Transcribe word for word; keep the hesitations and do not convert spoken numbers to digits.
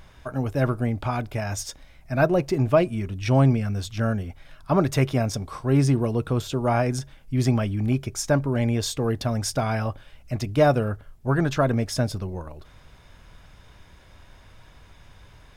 partner with Evergreen Podcasts, and I'd like to invite you to join me on this journey. I'm going to take you on some crazy roller coaster rides using my unique extemporaneous storytelling style, and together, we're going to try to make sense of the world.